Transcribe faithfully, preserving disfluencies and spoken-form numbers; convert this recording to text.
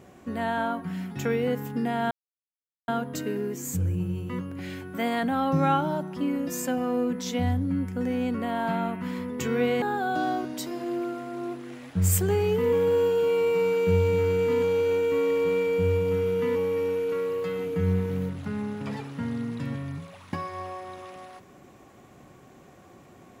now, drift now to sleep. Then I'll rock you so gently now, drift now to sleep.